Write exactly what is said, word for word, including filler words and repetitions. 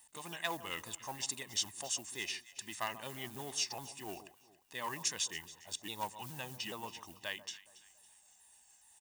Governor Elberg has promised to get me some fossil fish to be found only in North Strond Fjord. They are interesting as being of unknown geological date.